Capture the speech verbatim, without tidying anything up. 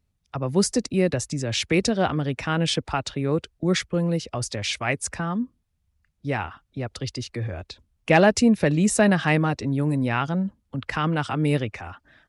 Aber wusstet ihr, dass dieser spätere amerikanische Patriot ursprünglich aus der Schweiz kam? Ja, ihr habt richtig gehört. Gallatin verließ seine Heimat in jungen Jahren und kam nach Amerika,